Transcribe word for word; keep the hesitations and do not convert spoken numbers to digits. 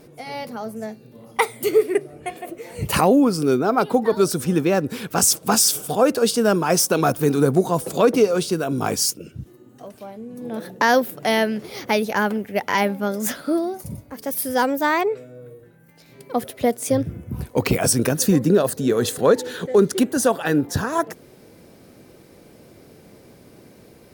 Äh, Tausende. Tausende, na, mal gucken, ob das so viele werden. Was, was freut euch denn am meisten am Advent oder worauf freut ihr euch denn am meisten? Auf Weihnachten, auf ähm, Heiligabend einfach so. Auf das Zusammensein, auf die Plätzchen. Okay, also sind ganz viele Dinge, auf die ihr euch freut. Und gibt es auch einen Tag,